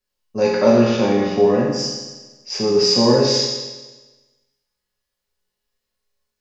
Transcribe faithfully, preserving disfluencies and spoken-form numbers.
like other thyreophorans, Celosaurus,